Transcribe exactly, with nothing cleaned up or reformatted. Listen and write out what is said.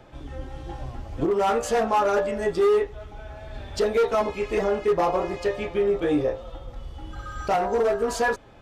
गुरु नानक साहब महाराज जी ने जे चंगे काम किए हैं तो बाबर की चक्की पीनी पई है। धन गुरु अर्जन साहब